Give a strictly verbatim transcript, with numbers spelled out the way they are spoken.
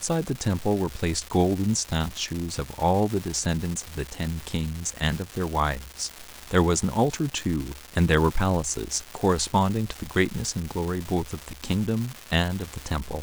Outside the temple were placed golden statues of all the descendants of the ten kings and of their wives. There was an altar too, and there were palaces, corresponding to the greatness and glory both of the kingdom and of the temple.